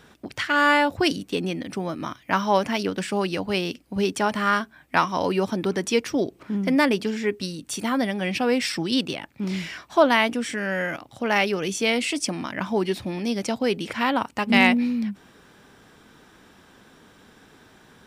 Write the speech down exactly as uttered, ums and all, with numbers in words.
他会一点点的中文嘛，然后他有的时候也会我会教他，然后有很多的接触，在那里就是比其他的人可能稍微熟一点。嗯，后来就是后来有了一些事情嘛，然后我就从那个教会离开了，大概、嗯